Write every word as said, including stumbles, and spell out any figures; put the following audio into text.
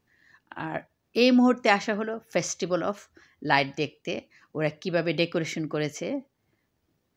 আর এই মুহূর্তে আসা হলো ফেস্টিভ্যাল অফ লাইট দেখতে, ওরা কিভাবে ডেকোরেশন করেছে।